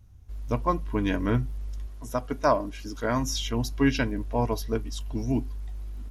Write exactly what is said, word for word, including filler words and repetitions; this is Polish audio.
"Dokąd płyniemy?" zapytałem, ślizgając się spojrzeniem po rozlewisku wód.